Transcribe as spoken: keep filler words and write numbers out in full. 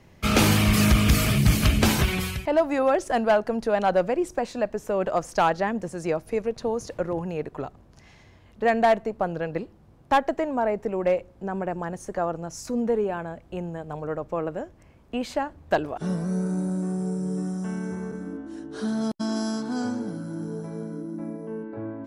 Hello viewers and welcome to another very special episode of Star Jam. This is your favorite host Rohini Edukula. രണ്ടായിരത്തി പന്ത്രണ്ടിൽ തട്ടത്തിൻ മറയത്തിലൂടെ നമ്മുടെ മനസ്സ് കവർന്ന സുന്ദരിയാണ് ഇന്ന് നമ്മളോടൊപ്പം ഉള്ളത് ഈഷ തൽവാർ.